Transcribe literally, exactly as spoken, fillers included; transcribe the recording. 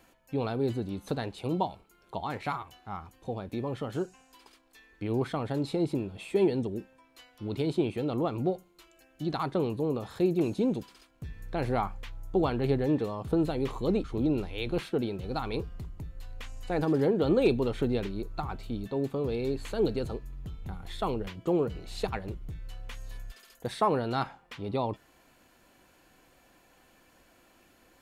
用来为自己刺探情报、搞暗杀啊，破坏敌方设施。比如上杉谦信的轩辕族、武田信玄的乱波、伊达正宗的黑镜金族。但是啊，不管这些忍者分散于何地，属于哪个势力、哪个大名，在他们忍者内部的世界里，大体都分为三个阶层啊：上忍、中忍、下忍。这上忍呢，也叫